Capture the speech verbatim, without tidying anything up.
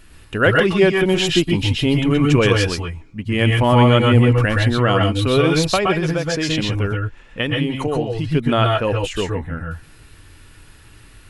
Directly he had finished speaking, she came to him joyously, began fawning on him and prancing around him, so that in spite of his vexation with her, and being cold, he could not help stroking her.